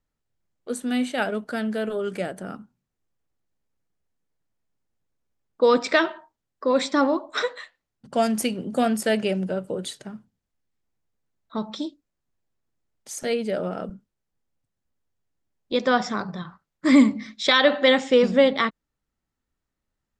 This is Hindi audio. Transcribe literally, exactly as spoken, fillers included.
उसमें शाहरुख खान का रोल क्या था? कोच का। कोच था वो। कौन सी कौन सा गेम का कोच था? हॉकी। सही जवाब। ये तो आसान था। शाहरुख मेरा हम्म। फेवरेट।